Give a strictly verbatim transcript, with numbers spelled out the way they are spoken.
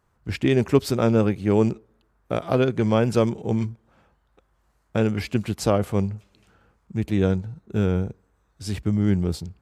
bestehenden Clubs in einer Region äh, alle gemeinsam um eine bestimmte Zahl von Mitgliedern äh, sich bemühen müssen.